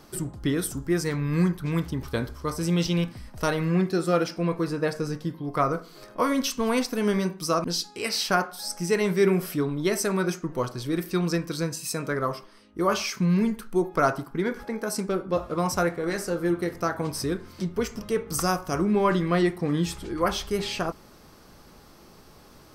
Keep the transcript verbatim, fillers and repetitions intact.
O peso, o peso é muito, muito importante, porque vocês imaginem estarem muitas horas com uma coisa destas aqui colocada. Obviamente isto não é extremamente pesado, mas é chato se quiserem ver um filme, e essa é uma das propostas, ver filmes em trezentos e sessenta graus, eu acho muito pouco prático. Primeiro porque tem que estar sempre a balançar a cabeça, a ver o que é que está a acontecer, e depois porque é pesado estar uma hora e meia com isto, eu acho que é chato.